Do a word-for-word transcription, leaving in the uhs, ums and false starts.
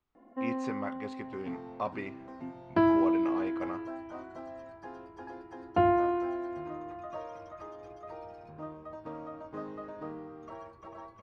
Itse mä keskityin abi-vuoden aikana